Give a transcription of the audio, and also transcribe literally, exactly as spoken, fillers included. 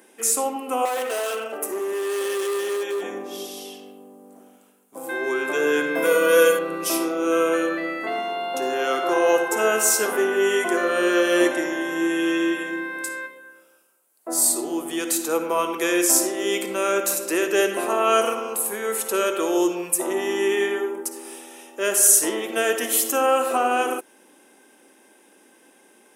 um deinen Tisch. Wohl dem Menschen, der Gottes Wege geht. So wird der Mann gesegnet, der den Herrn fürchtet und ehrt. Es segne dich der Herr,